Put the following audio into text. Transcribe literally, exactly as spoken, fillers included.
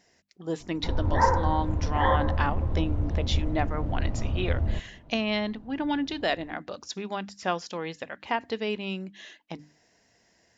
listening to the most long drawn out thing that you never wanted to hear. And we don't want to do that in our books. We want to tell stories that are captivating and